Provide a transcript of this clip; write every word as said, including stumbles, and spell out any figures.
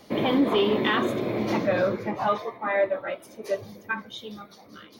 Kenzie asked Echo to help acquire the rights to the Takashima coal mine.